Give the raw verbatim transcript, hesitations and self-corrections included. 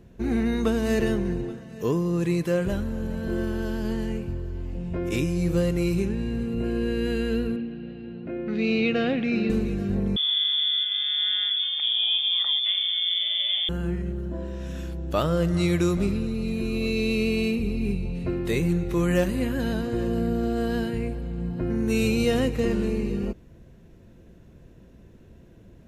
പാഞ്ഞിടുമീ തേൻപുഴയായി നീ അകലെ